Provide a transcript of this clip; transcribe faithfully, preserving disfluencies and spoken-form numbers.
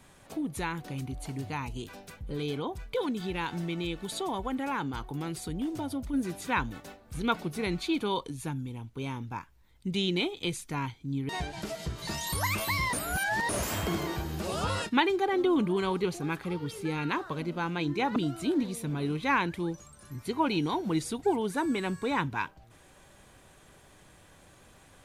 khudza kayendetsedwe kake. Lero tiwunikira mmene kusowa kwa ndalama komanso nyumba zophunzitsiramo zimakhudzira ntchito za mmera mpoyamba. Ndine Esther Nyire. Malingana ndi unduna kuti osamakhale kusiyana pakati pa amayi ndi amidzi ndi chisamaliro cha anthu, m'dziko lino muli sukulu za mmera mpoyamba